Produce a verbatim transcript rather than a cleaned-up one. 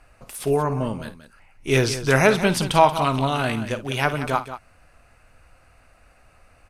for a moment is there has been some talk online that we haven't got